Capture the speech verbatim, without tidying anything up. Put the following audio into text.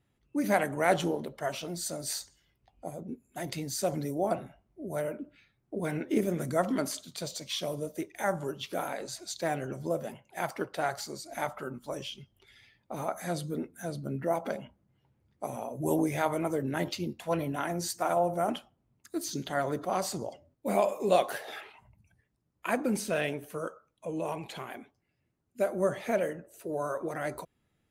We've had a gradual depression since uh, nineteen seventy-one, when, when even the government statistics show that the average guy's standard of living, after taxes, after inflation, uh, has been has been dropping. Uh, will we have another nineteen twenty-nine style event? It's entirely possible. Well, look, I've been saying for a long time that we're headed for what I call